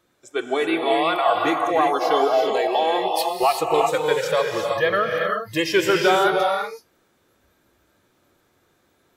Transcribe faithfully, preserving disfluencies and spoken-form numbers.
has been waiting on our big four-hour show all day long. Lots of folks have finished up with dinner. Dishes are done.